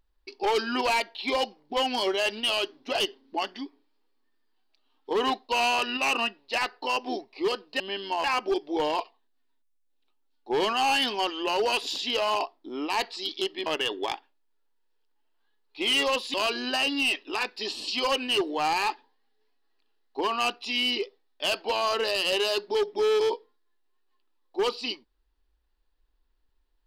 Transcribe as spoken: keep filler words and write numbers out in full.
Olúwa kí ó gbóhùn rẹ ní ọjọ́ ìpọ́njú. Orúkọ Ọlọ́run Jákọ́bù kí ó dé mímọ́ dáàbò bò ọ́. Kó rán ìrànlọ́wọ́ sí ọ láti ibi rẹ̀ wá. Kí ó sì ọ lẹ́yìn láti Síónì wá. Kó rántí ẹbọ rẹ̀ rẹ gbogbo. Kó sì